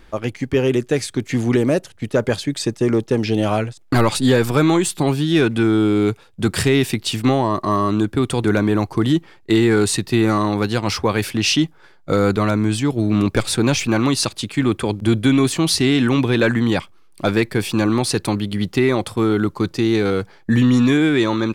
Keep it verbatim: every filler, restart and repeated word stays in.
récupéré les textes que tu voulais mettre, tu t'es aperçu que c'était le thème général? Alors, il y a vraiment eu cette envie de, de créer effectivement un, un E P autour de la mélancolie, et euh, c'était, un, on va dire, un choix réfléchi, euh, dans la mesure où mon personnage, finalement, il s'articule autour de deux notions, c'est l'ombre et la lumière, avec euh, finalement cette ambiguïté entre le côté euh, lumineux et en même